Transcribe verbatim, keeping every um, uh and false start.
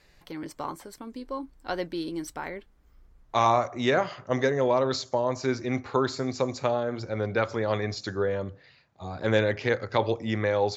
responses from people? Are they being inspired? Uh, yeah, I'm getting a lot of responses in person sometimes, and then definitely on Instagram, uh, and then a, ca- a couple emails